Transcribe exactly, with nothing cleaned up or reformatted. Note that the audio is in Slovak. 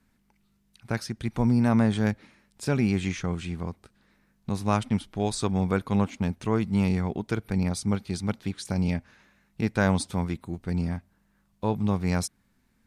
Tak si pripomíname, že celý Ježišov život, no zvláštnym spôsobom veľkonočné trojdnie jeho utrpenia, smrti, zmŕtvych vstania je tajomstvom vykúpenia, obnovia